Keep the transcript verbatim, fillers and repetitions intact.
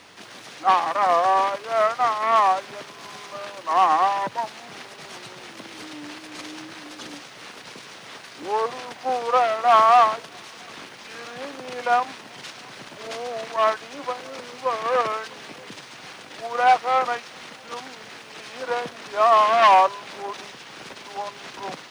நாராயணா என்ன நாமம் ஒரு குரலாய் திருநிலம் பூவடிவன் உலகனைக்கும் இறையால் ஒன்றும்